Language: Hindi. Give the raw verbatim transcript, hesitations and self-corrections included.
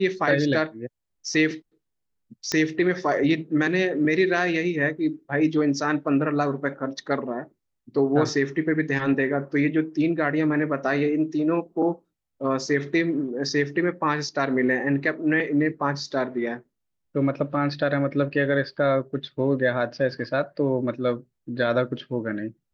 ये फाइव सही स्टार लगती है। सेफ सेफ्टी में फा- ये मैंने मेरी राय यही है कि भाई जो इंसान पंद्रह लाख रुपए खर्च कर रहा है तो वो हाँ सेफ्टी पे भी ध्यान देगा। तो ये जो तीन गाड़ियां मैंने बताई है इन तीनों को सेफ्टी सेफ्टी में पांच स्टार मिले हैं। एनकैप ने इन्हें पांच स्टार दिया है। तो मतलब पाँच स्टार है, मतलब कि अगर इसका कुछ हो गया हादसा इसके साथ तो मतलब ज़्यादा कुछ होगा नहीं।